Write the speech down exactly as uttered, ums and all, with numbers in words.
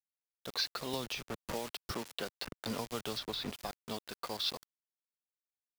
Toxicology report proved that an overdose was in fact not the cause of